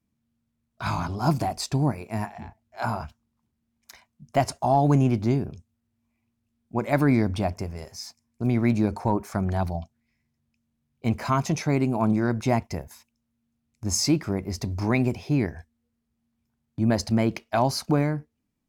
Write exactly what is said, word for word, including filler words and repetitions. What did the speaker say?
Oh, I love that story. Uh, uh, that's all we need to do, whatever your objective is. Let me read you a quote from Neville. In concentrating on your objective, the secret is to bring it here. You must make elsewhere